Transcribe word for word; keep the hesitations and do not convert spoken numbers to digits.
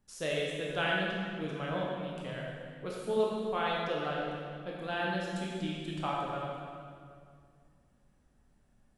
says the diamond, with my opening care, was full of quiet delight, a gladness too deep to talk about.